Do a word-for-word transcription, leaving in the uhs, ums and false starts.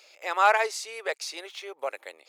M R I C vaccine چھِ بۄنہٕ کنہِ